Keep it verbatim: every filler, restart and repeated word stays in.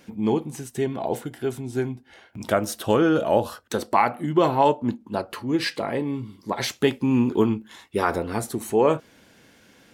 Notensystemen aufgegriffen sind. Ganz toll, auch das Bad überhaupt mit Naturstein, Waschbecken und ja, dann hast du vor